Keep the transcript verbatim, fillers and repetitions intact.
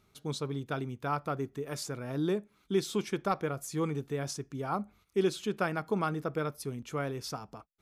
responsabilità limitata dette S R L, le società per azioni dette S P A e le società in accomandita per azioni, cioè le S A P A.